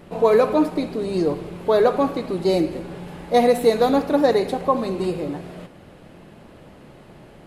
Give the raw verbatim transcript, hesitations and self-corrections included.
Pueblo constituido, pueblo constituyente, ejerciendo nuestros derechos como indígenas.